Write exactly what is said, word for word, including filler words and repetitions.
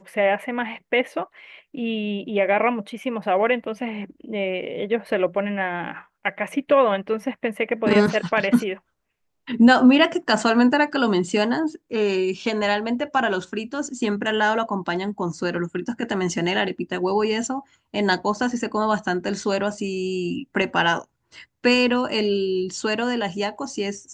se hace más espeso y, y agarra muchísimo sabor, entonces eh, ellos se lo ponen a, a casi todo, entonces pensé que podía ser parecido. No, mira que casualmente ahora que lo mencionas, eh, generalmente para los fritos siempre al lado lo acompañan con suero. Los fritos que te mencioné, la arepita de huevo y eso, en la costa sí se come bastante el suero así preparado. Pero el suero del ajiaco sí es